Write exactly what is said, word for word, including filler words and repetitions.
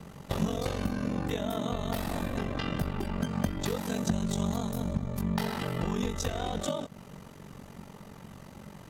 横掉，就算假装，我也假装。